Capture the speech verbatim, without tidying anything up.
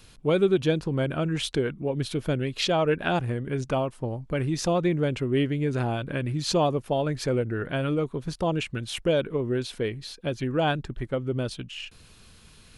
Whether the gentleman understood what Mister Fenwick shouted at him is doubtful, but he saw the inventor waving his hand, and he saw the falling cylinder, and a look of astonishment spread over his face as he ran to pick up the message.